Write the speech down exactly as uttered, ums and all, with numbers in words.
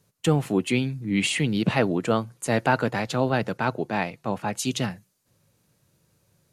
政府军与逊尼派武装在巴格达郊外的巴古拜爆发激战。